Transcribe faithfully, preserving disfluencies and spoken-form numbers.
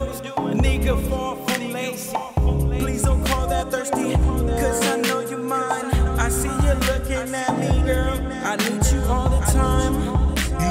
Nigga, far from lazy. Please don't call that thirsty, cause I know you're mine. I see you looking at me, girl. I need you all the time.